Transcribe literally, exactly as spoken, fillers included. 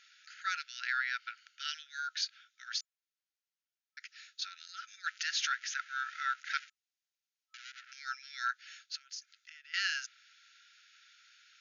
incredible area up at Bottle Works, over so a lot more districts that were are cut more and more. So it's it is